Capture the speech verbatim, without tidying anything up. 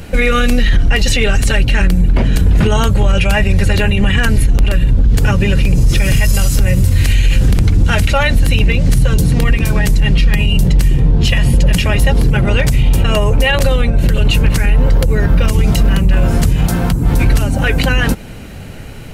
Everyone, I just realised I can vlog while driving because I don't need my hands, but I'll be looking trying to head and out the lens. I have clients this evening, so this morning I went and trained chest and triceps with my brother. So now I'm going for lunch with my friend. We're going to Nando's because I plan